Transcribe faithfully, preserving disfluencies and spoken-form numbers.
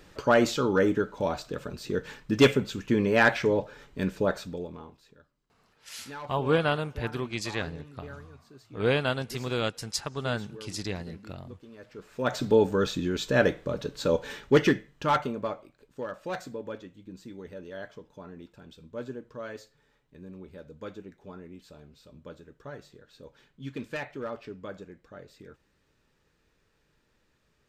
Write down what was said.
price or rate or cost difference here. The difference between the actual and flexible amounts here. 아, 왜 나는 베드로 기질이 아닐까? 왜 나는 디모데 같은 차분한 기질이 아닐까? Looking at your flexible versus your static budget. So what you're talking about for our flexible budget, you can see we had the actual quantity times some budgeted price, and then we had the budgeted quantity times some budgeted price here. So you can factor out your budgeted price here.